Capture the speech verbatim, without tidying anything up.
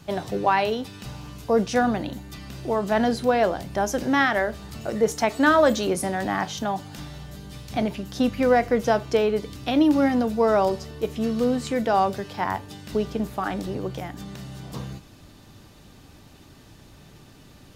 in Hawaii or Germany or Venezuela, it doesn't matter. This technology is international. And if you keep your records updated anywhere in the world, if you lose your dog or cat, we can find you again.